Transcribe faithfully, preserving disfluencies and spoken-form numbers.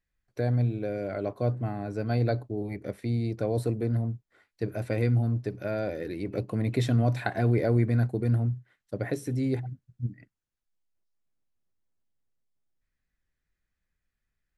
تعمل آه، علاقات مع زمايلك ويبقى في تواصل بينهم، تبقى فاهمهم، تبقى يبقى الكوميونيكيشن واضحة قوي قوي بينك وبينهم. فبحس دي حاجة.